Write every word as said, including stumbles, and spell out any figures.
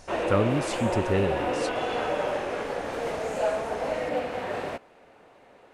Thumbs heat it is.